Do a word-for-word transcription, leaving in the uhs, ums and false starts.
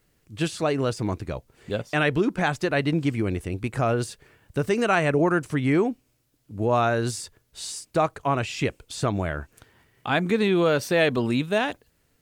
just slightly less than a month ago. Yes. And I blew past it. I didn't give you anything because the thing that I had ordered for you was stuck on a ship somewhere. I'm going to uh, say I believe that.